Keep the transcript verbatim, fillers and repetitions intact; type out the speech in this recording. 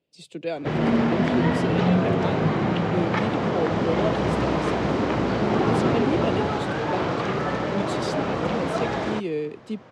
de studerende får indflydelse i det, at man videregår bedre distancer. Så alligevel ikke forstår, hvad man kan komme ud til snart. De, de